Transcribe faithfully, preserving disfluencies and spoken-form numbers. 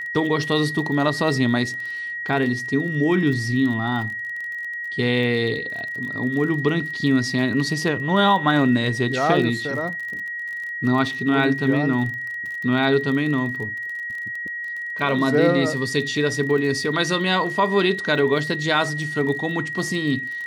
tão gostosa se tu comer ela sozinha, mas, cara, eles têm um molhozinho lá, que é, é um molho branquinho, assim, eu não sei se é, não é uma maionese, é de diferente. Alho, será? Não, acho que não molho é alho também, alho. não. Não é alho também, não, pô. Cara, uma Mas delícia, é... você tira a cebolinha assim, mas a minha, o favorito, cara, eu gosto é de asa de frango, como, tipo assim,